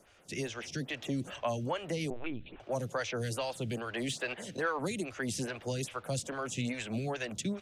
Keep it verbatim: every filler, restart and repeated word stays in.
is restricted to uh, one day a week. Water pressure has also been reduced, and there are rate increases in place for customers who use more than two